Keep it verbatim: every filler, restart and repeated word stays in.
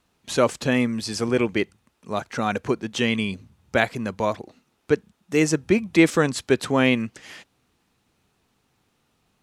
Soft Teams is a little bit like trying to put the genie back in the bottle. But there's a big difference between